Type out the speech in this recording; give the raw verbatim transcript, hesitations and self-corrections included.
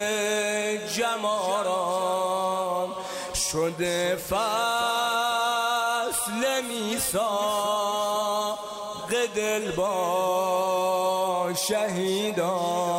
جمارم شده فصل میثاق دل با شهیدان.